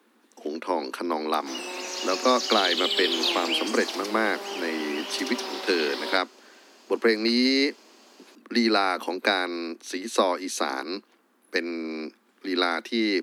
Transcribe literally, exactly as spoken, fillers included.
หงส์ทองคะนองลำแล้วก็กลายมาเป็นความสำเร็จมากๆในชีวิตของเธอนะครับบทเพลงนี้ลีลาของการสีซออีสานเป็นลีลาที่